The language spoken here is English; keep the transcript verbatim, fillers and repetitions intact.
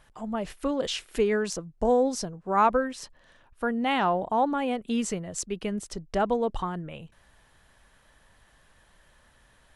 Oh, my foolish fears of bulls and robbers! For now all my uneasiness begins to double upon me.